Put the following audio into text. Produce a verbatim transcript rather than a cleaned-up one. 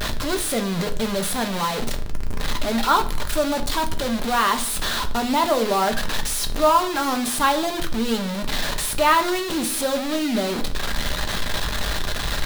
glistened in the sunlight, and up from a tuft of grass a meadowlark sprung on silent wing, scattering his silvery note.